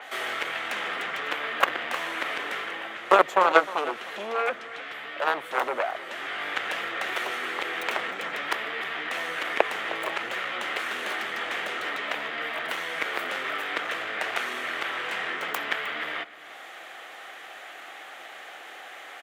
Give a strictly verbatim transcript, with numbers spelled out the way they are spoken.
Clips are located here and further back.